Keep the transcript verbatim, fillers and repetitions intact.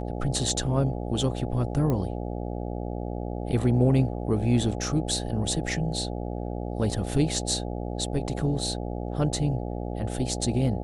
The prince's time was occupied thoroughly. Every morning, reviews of troops and receptions, later feasts, spectacles, hunting, and feasts again.